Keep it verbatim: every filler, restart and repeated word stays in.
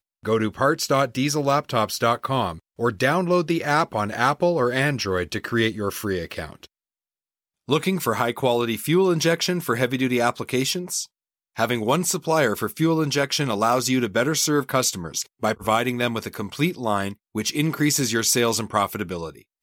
Go to parts dot diesel laptops dot com or download the app on Apple or Android to create your free account. Looking for high-quality fuel injection for heavy-duty applications? Having one supplier for fuel injection allows you to better serve customers by providing them with a complete line, which increases your sales and profitability.